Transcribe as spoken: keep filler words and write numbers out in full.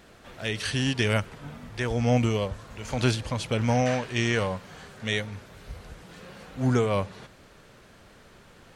a écrit des, des romans de, de fantasy principalement, et, euh, mais où le,